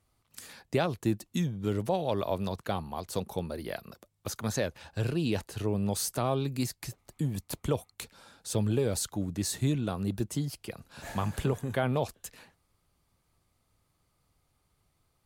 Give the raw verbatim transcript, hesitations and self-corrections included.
Det är alltid ett urval av något gammalt som kommer igen. Vad ska man säga? Ett retronostalgiskt utplock som lösgodishyllan i butiken. Man plockar något.